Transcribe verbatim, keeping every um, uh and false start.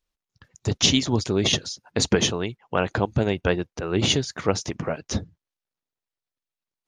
The cheese was delicious, especially when accompanied by the delicious crusty bread.